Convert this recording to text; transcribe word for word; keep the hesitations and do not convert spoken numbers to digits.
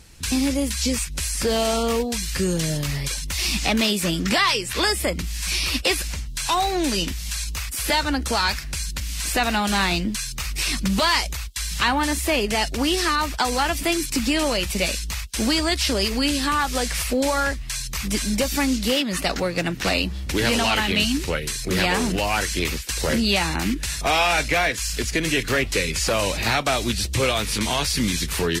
And it is just so good. Amazing. Guys, listen. It's only seven o'clock, seven oh nine. But I want to say that we have a lot of things to give away today. We literally, we have like four d- different games that we're going to play. We have you know a lot of games I mean? to play. We have yeah. a lot of games to play. Yeah. Uh, guys, it's going to be a great day. So how about we just put on some awesome music for you?